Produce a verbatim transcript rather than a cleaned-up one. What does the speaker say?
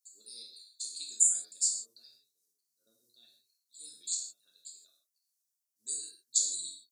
कठोर है, जबकि ग्रेफाइट कैसा होता है, नरम होता है। ये हमेशा ध्यान रखिएगा। निर्जली